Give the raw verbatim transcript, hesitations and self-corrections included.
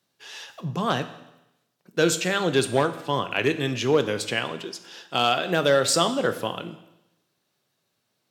But those challenges weren't fun. I didn't enjoy those challenges. Uh, now, there are some that are fun.